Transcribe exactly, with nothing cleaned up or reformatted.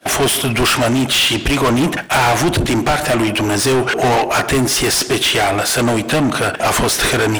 a fost dușmănit și prigonit, a avut din partea lui Dumnezeu o atenție specială. Să nu uităm că a fost hrănit